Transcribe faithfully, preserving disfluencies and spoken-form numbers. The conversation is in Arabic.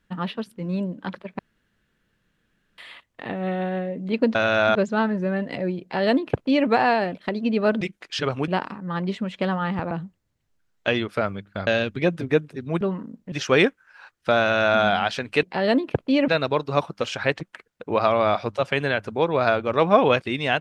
عشر سنين اكتر. آه دي كنت آه بسمعها من زمان قوي، اغاني كتير بقى الخليجي دي برضو. ليك شبه مود. لا ما عنديش مشكلة معاها بقى. ايوه فاهمك فاهمك آه بجد بجد مود لهم دي شويه. مم. فعشان كده اغاني كتير. انا برضو هاخد ترشيحاتك وهحطها في عين الاعتبار وهجربها، وهتلاقيني